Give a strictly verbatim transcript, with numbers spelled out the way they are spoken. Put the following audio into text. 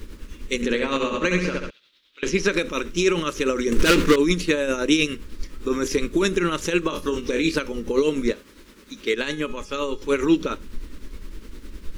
entregado a la prensa, precisa que partieron hacia la oriental provincia de Darién, donde se encuentra una selva fronteriza con Colombia, y que el año pasado fue ruta